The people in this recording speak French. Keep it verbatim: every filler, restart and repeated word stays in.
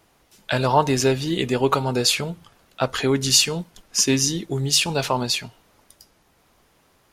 Elle rend des avis et des recommandations, après audition, saisie ou mission d'information.